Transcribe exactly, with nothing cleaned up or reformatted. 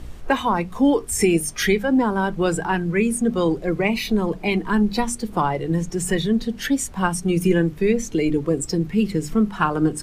The High Court says Trevor Mallard was unreasonable, irrational and unjustified in his decision to trespass New Zealand First leader Winston Peters from Parliament's